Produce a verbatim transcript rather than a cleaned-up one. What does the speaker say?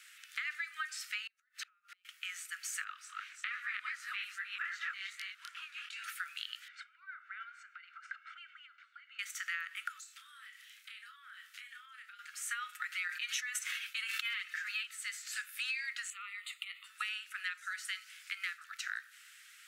Everyone's favorite topic is themselves. Everyone's favorite question is it, what can you do for me? So we're around somebody who's completely oblivious to that and goes on and on and on about themselves or their interest. It again creates this severe desire to get away from that person and never return.